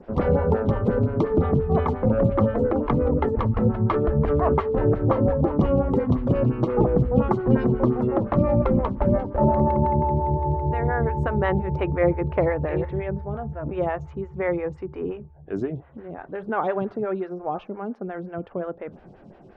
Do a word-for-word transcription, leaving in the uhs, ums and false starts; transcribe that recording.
Some men who take very good care of their... Adrian's one of them. Yes, he's very O C D. Is he? Yeah. There's no... I went to go use his washroom once, and there was no toilet paper.